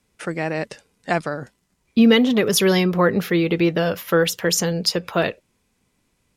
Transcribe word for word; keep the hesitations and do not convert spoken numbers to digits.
forget it ever. You mentioned it was really important for you to be the first person to put